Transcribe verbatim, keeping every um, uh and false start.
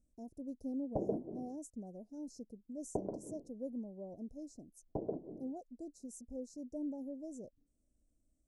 After we came away, I asked Mother how she could listen to such a rigmarole in patience, and what good she supposed she had done by her visit.